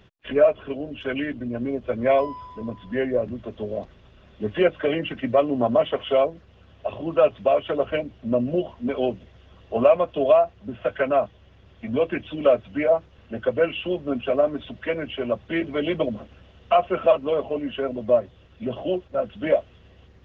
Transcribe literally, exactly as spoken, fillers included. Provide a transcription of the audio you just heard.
קריאת חירום שלי, בנימין נתניהו, למצביעי יהדות התורה. לפי הסקרים שקיבלנו ממש עכשיו, אחוז ההצבעה שלכם נמוך מאוד. עולם התורה בסכנה. אם לא תצאו להצביע, נקבל שוב ממשלה מסוכנת של לפיד וליברמן. אף אחד לא יכול להישאר בבית. לכו להצביע.